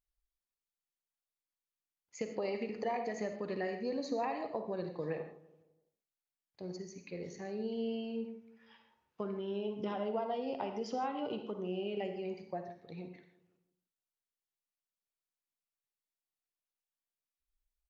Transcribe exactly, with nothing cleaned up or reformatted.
Se puede filtrar ya sea por el I D del usuario o por el correo. Entonces, si quieres ahí, poner, dejar igual ahí I D de usuario y poner el I D veinticuatro, por ejemplo.